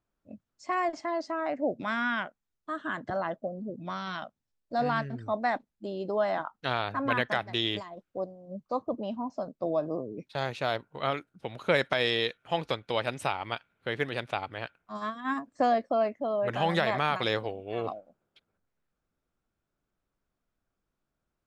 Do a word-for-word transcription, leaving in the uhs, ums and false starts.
ใช่ใช่ใช่ถูกมากถ้าหารกันหลายคนถูกมากแล้อืวร้านเขาแบมบดีด้วยอ่ะอ่าถ้าบรมากันแบบรยากาศดีหลายคนก็คือมีห้องส่วนตัวเลยใช่ใช่เอาผมเคยไปห้องส่วนตัวชั้นสามอ่ะเคยขึ้นไปชั้นสามไหมฮะอ่าเคยเคยเคยมันห้องใหญ่ตอนนั้นแบบมากเลยโห หนักสุดเก่า